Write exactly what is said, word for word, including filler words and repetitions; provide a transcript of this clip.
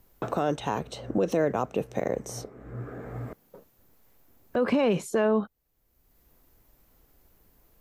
contact with their adoptive parents. Okay, so